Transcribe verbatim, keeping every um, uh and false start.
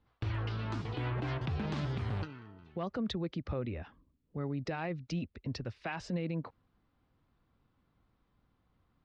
Welcome to Wikipedia, where we dive deep into the fascinating